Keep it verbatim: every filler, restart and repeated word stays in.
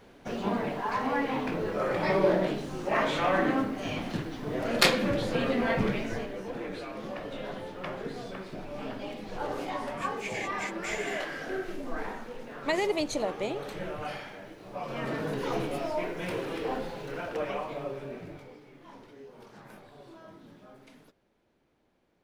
Mas ele ventila bem?